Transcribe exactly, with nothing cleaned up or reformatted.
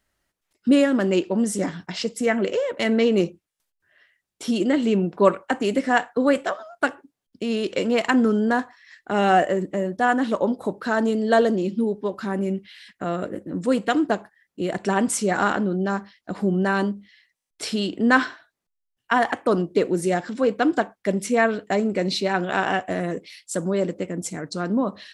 mel man nei omzia a shetiang le em em me ni thi na lim kor ati te kha wei tam tak i nge anun na da na lo om khop khanin lalani nu po khanin voi tam tak i atlantia a anun na humnan thi na a ton te uzia kha voi tam tak kan chiar ain kan siang a samuel te kan chiar chuan mo